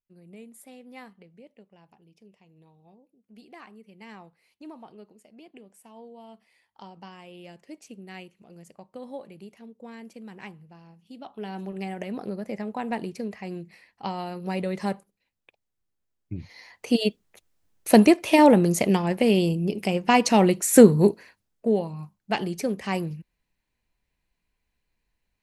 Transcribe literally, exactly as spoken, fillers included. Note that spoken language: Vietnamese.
Người nên xem nha, để biết được là Vạn Lý Trường Thành nó vĩ đại như thế nào. Nhưng mà mọi người cũng sẽ biết được sau ờ, ờ, bài ờ, thuyết trình này thì mọi người sẽ có cơ hội để đi tham quan trên màn ảnh, và hy vọng là một ngày nào đấy mọi người có thể tham quan Vạn Lý Trường Thành ờ, ngoài đời thật. Ừ. Thì phần tiếp theo là mình sẽ nói về những cái vai trò lịch sử của Vạn Lý Trường Thành.